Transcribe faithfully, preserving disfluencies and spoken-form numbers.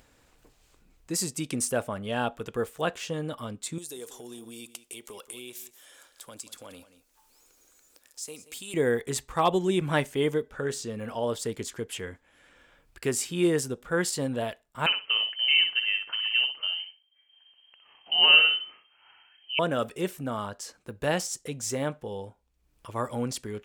This is Deacon Stefan Yap with a reflection on Tuesday of Holy Week, April eighth, twenty twenty. Saint Peter is probably my favorite person in all of sacred scripture because he is the person that I one of, if not the best example of our own spiritual